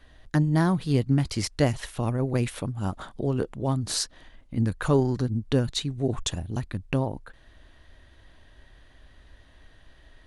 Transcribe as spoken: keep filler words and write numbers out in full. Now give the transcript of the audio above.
And now he had met his death far away from her, all at once, in the cold and dirty water, like a dog.